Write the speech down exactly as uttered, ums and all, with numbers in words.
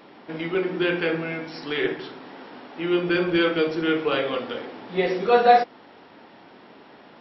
And even if they are ten minutes late, even then they are considered flying on time. Yes, because that's